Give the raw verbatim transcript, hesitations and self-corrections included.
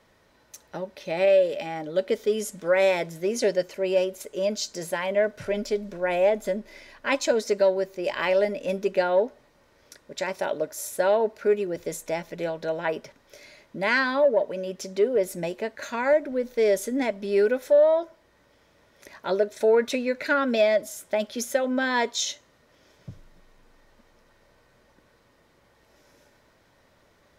Okay, and look at these brads. These are the three eighths inch designer printed brads, and I chose to go with the Island Indigo, which I thought looked so pretty with this Daffodil Delight. Now what we need to do is make a card with this. Isn't that beautiful? I look forward to your comments. Thank you so much.